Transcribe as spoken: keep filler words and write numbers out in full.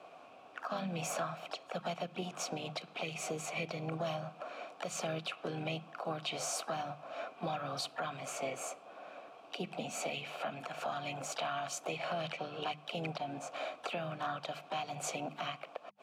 Call me soft, the weather beats me to places hidden well. The surge will make gorges swell, morrow's promises. Keep me safe from the falling stars, they hurtle like kingdoms thrown out of balancing act.